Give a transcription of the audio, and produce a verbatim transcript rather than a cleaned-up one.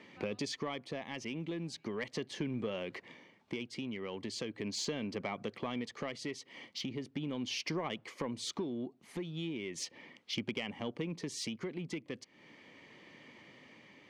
described her as England's Greta Thunberg. The eighteen-year-old is so concerned about the climate crisis, she has been on strike from school for years. She began helping to secretly dig the...